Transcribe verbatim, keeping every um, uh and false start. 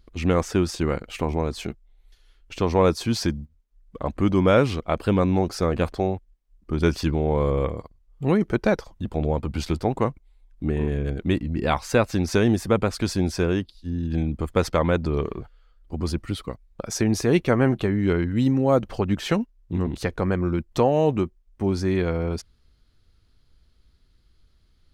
Je mets un C aussi, ouais, je te rejoins là-dessus. Je te rejoins là-dessus, c'est un peu dommage. Après, maintenant que c'est un carton, peut-être qu'ils vont... Euh... Oui, peut-être. Ils prendront un peu plus le temps, quoi. Mais, mais, mais alors certes, c'est une série, mais c'est pas parce que c'est une série qu'ils ne peuvent pas se permettre de proposer plus, quoi. C'est une série quand même qui a eu huit mois de production, mmh. donc il y a quand même le temps de poser... Euh...